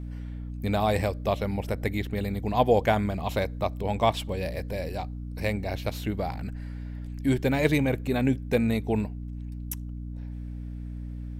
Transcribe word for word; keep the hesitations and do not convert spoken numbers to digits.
niin ne aiheuttaa semmoista, että tekisi mieli niin kuin avokämmen asettaa tuohon kasvojen eteen ja henkäistä syvään. Yhtenä esimerkkinä nytten niin kuin